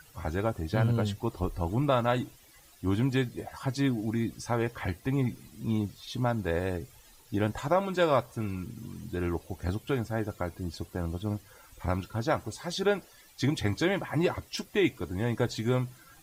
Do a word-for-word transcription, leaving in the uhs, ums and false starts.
과제가 되지 않을까 음. 싶고 더, 더군다나 요즘 이제 아직 우리 사회 갈등이 심한데 이런 타다 문제 같은 데를 놓고 계속적인 사회적 갈등이 지속되는 것은 바람직하지 않고 사실은 지금 쟁점이 많이 압축돼 있거든요. 그러니까 지금